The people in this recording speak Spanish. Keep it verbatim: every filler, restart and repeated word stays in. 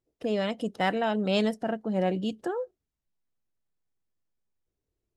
que iban a quitarla al menos para recoger alguito.